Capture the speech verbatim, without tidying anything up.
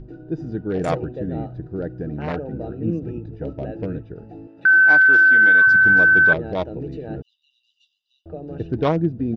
This is a great opportunity to correct any marking or instinct to jump on furniture. After a few minutes, you can let the dog off the leash. If the dog is being